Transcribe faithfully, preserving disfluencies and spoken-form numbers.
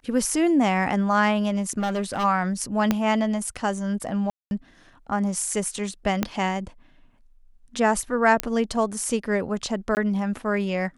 He was soon there, and lying in his mother's arms, one hand on his cousin's and one on his sister's bent head. Jasper rapidly told the secret which had burdened him for a year.